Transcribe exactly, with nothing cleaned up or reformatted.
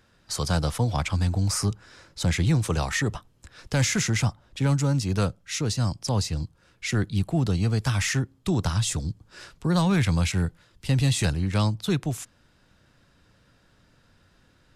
所在的风华唱片公司算是应付了事吧。但事实上，这张专辑的摄像造型是已故的一位大师杜达雄，不知道为什么是偏偏选了一张最不符